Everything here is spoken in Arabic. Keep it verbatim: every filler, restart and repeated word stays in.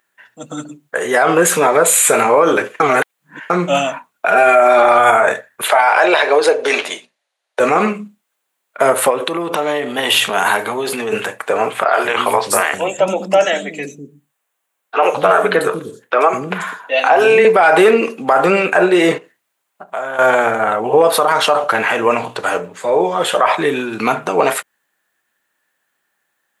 يا عم اسمع بس انا هقول لك. تمام. اه آه فقال لي هجوزك بنتي. تمام. آه فقلت له تمام ماشي، ما هجوزني بنتك. تمام. فقال لي خلاص تمام. وانت مقتنع بكده؟ انا مقتنع بكده. تمام. يعني قال لي بعدين بعدين قال لي ايه، آه وهو بصراحة شرحه كان حلو وانا كنت بحبه، فهو شرح لي المادة وانا